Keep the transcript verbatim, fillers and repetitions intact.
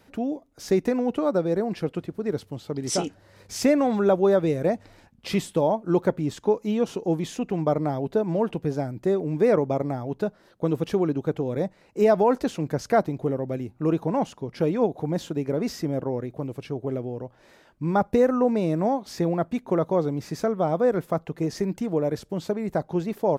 tu sei tenuto ad avere un certo tipo di responsabilità. Sì. Se non la vuoi avere, ci sto, lo capisco. Io so, ho vissuto un burnout molto pesante, un vero burnout, quando facevo l'educatore, e a volte sono cascato in quella roba lì, lo riconosco. Cioè io ho commesso dei gravissimi errori quando facevo quel lavoro, ma perlomeno se una piccola cosa mi si salvava era il fatto che sentivo la responsabilità così forte